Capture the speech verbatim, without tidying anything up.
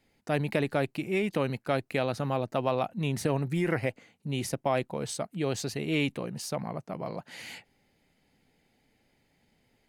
tai mikäli kaikki ei toimi kaikkialla samalla tavalla, niin se on virhe niissä paikoissa, joissa se ei toimi samalla tavalla.